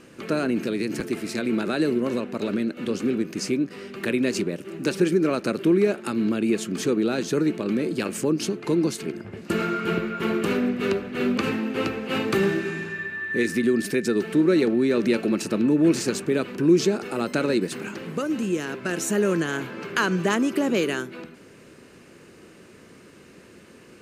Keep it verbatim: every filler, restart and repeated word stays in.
En Intel·ligència Artificial i Medalla d'Honor del Parlament dos mil vint-i-cinc, Carina Gibert. Després vindrà la tertúlia amb Maria Assumpció Vilà, Jordi Palmer i Alfonso Congostrina. És dilluns tretze d'octubre i avui el dia ha començat amb núvols i s'espera pluja a la tarda i vespre. Bon dia, Barcelona, amb Dani Clavera.